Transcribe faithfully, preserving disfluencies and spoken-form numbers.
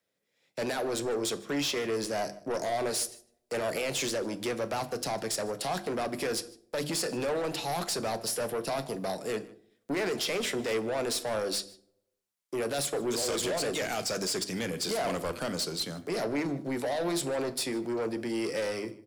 And that was what was appreciated, is that we're honest in our answers that we give about the topics that we're talking about, because like you said, no one talks about the stuff we're talking about. It, we haven't changed from day one as far as, you know, that's what we've the always wanted. Yeah, outside the sixty minutes is yeah. one of our premises. Yeah, but yeah, we, we've always wanted to, we wanted to be a